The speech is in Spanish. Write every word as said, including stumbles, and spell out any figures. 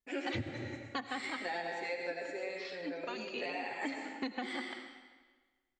Claro, no es cierto, no es cierto, ¿Para qué? bromita.